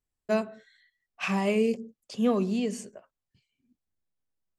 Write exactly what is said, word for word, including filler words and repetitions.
还挺有意思的。